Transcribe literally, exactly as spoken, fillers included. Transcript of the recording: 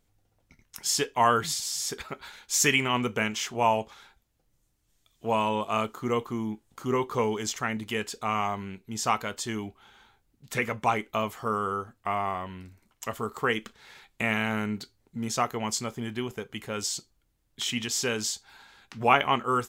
sit, are s- sitting on the bench while while uh, Kuroko Kuroko is trying to get um, Misaka to take a bite of her um, of her crepe, and Misaka wants nothing to do with it because she just says, "Why on earth